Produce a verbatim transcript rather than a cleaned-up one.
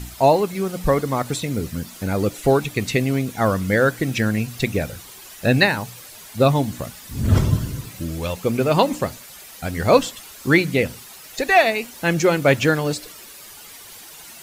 all of you in the pro-democracy movement, and I look forward to continuing our American journey together. And now, the home front. Welcome to the home front. I'm your host, Reed Galen. Today, I'm joined by journalist